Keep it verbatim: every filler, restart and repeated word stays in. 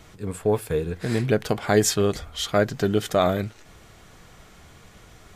im Vorfeld. Wenn dem Laptop heiß wird, schreitet der Lüfter ein.